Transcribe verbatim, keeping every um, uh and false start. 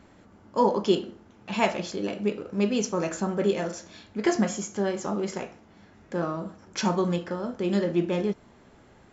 oh okay have actually like may~ maybe it's for like somebody else because my sister is always like the troublemaker the you know the rebellious